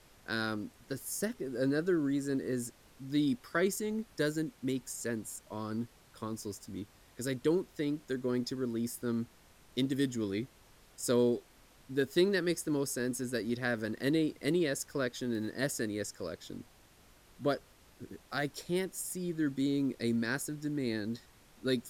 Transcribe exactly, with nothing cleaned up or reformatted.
Um, the second another reason is the pricing doesn't make sense on consoles to me, 'cause I don't think they're going to release them individually. So, the thing that makes the most sense is that you'd have an NA N E S collection and an S N E S collection. But I can't see there being a massive demand, like,